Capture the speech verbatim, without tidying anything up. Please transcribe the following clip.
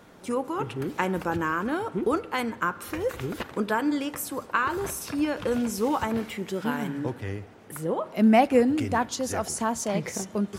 Joghurt, mhm. eine Banane mhm. und einen Apfel mhm. und dann legst du alles hier in so eine Tüte rein. Okay. So? Megan, Duchess of Sussex und